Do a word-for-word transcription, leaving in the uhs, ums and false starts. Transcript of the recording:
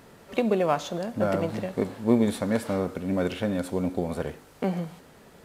Прибыли ваши, да, да, на Дмитрия? Мы будем совместно принимать решение с футбольным клубом «Заря». Угу.